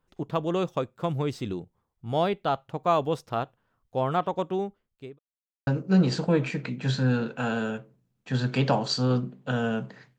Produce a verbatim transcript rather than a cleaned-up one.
উঠাবলৈ সক্ষম হৈছিলোঁ। মই তাত থকা অৱস্থাত কৰ্ণাটকতো কেইবা 嗯，那你是会去给就是呃就是给导师呃